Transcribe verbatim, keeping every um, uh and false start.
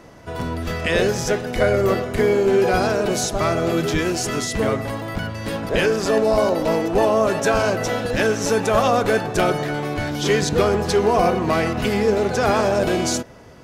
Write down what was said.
Is a cow a coot and a sparrow just the spug? Is a wall a wardad? Is a dog a dug? She's going to warm my ear, Dad, and